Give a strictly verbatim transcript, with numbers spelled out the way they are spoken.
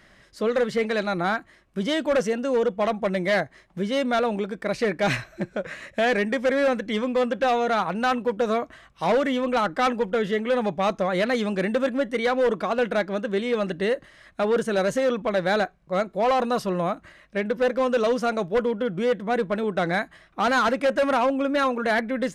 சொல்கிற விஷயங்கள் என்னென்னா, விஜய் கூட சேர்ந்து ஒரு படம் பண்ணுங்க, விஜய் மேலே உங்களுக்கு க்ரஷ் இருக்கா? ரெண்டு பேருமே வந்துட்டு இவங்க வந்துட்டு அவர் அண்ணான்னு கூப்பிட்டதும் அவர் இவங்க அக்கான்னு கூப்பிட்ட விஷயங்களும் நம்ம பார்த்தோம். ஏன்னா இவங்க ரெண்டு பேருக்குமே தெரியாமல் ஒரு காதல் ட்ராக் வந்து வெளியே வந்துட்டு ஒரு சில ரசிகர்கள் பண்ண வேலை கோளாறுன்னு தான் சொல்லணும். ரெண்டு பேருக்கும் வந்து லவ் சாங்கை போட்டு விட்டு டுயட் மாதிரி பண்ணி விட்டாங்க. ஆனால் அதுக்கேற்ற மாதிரி அவங்களுமே அவங்களோட ஆக்டிவிட்டீஸ்